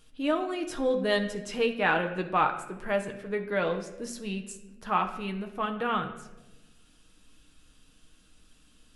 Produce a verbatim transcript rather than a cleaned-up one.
He only told them to take out of the box the present for the girls, the sweets, the toffee, and the fondants.